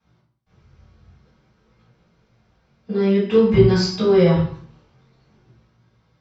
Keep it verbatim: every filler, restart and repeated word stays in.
на ютубе настоя